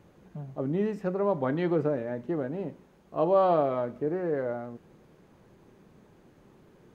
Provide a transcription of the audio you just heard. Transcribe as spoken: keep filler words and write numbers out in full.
अब निजी क्षेत्रमा भनिएको छ यहाँ के भने अब के अरे